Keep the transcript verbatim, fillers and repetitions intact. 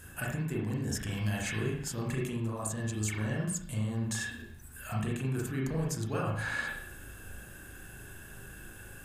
I think they win this game, actually. So I'm taking the Los Angeles Rams, and I'm taking the three points as well.